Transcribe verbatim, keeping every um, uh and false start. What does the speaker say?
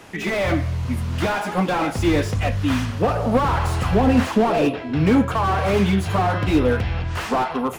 Jam, you've got to come down and see us at the What Rocks twenty twenty new car and used car dealer, Rock River.